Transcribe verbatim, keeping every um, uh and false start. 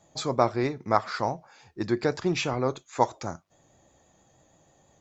François Barré, marchand, et de Catherine Charlotte Fortin.